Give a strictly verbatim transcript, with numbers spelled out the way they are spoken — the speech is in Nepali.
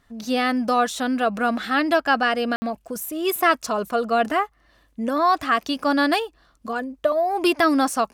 ज्ञान, दर्शन र ब्रह्माण्डका बारेमा म खुसीसाथ छलफल गर्दा नथाकिकन नै घन्टौँ बिताउन सक्छु।